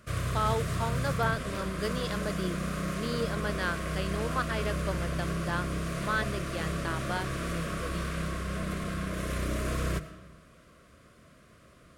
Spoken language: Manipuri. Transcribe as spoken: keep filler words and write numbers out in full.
ꯄꯥꯎ ꯐꯥꯎꯅꯕ ꯉꯝꯒꯅꯤ ꯑꯃꯗꯤ ꯃꯤ ꯑꯃꯅ ꯀꯩꯅꯣꯝꯃ ꯍꯥꯏꯔꯛꯄ ꯃꯇꯝꯗ ꯃꯥꯅ ꯒ꯭ꯌꯥꯟ ꯇꯥꯕ ꯍꯦꯟꯒꯅꯤ꯫